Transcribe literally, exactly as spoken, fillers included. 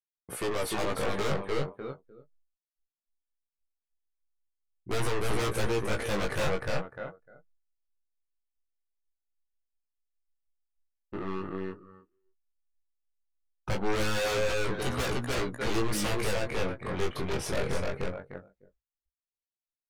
في مع أصحابك أو كده لازم لازم تعديل مكانك ها طب وتبدأ تبدأ اليوم الساعة كام كام كلية كلية الساعة كام